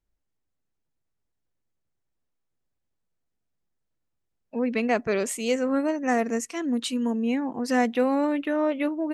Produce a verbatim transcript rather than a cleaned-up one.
Uy, venga, pero sí, esos juegos la verdad es que dan muchísimo miedo. O sea, yo, yo, yo jugué